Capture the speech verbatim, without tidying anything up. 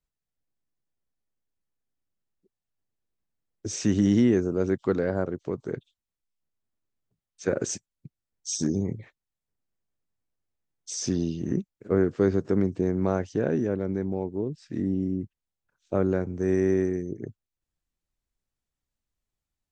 Sí, esa es la secuela de Harry Potter. O sea, sí, sí, sí. Oye, pues eso también tienen magia y hablan de moguls y hablan de...